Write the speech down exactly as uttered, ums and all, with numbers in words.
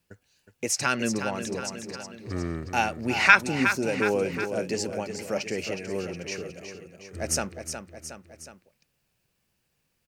it's time to it's move time on to what's next. Mm-hmm. Uh, we have to move through that door of disappointment and frustration in order to mature at some point. At some, at some, at some, at some point.